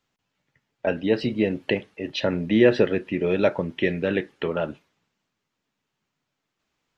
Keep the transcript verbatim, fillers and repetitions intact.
Al día siguiente, Echandía se retiró de la contienda electoral.